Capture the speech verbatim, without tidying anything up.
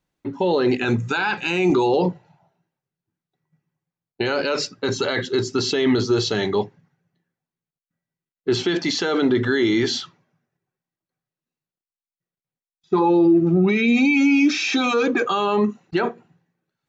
pulling, and that angle, yeah, that's it's it's the same as this angle, is fifty-seven degrees. So we should, um, yep.